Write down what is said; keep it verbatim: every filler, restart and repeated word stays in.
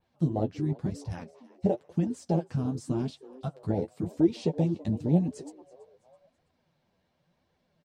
the luxury price tag. Hit up quince.com slash upgrade for free shipping and three hundred sixty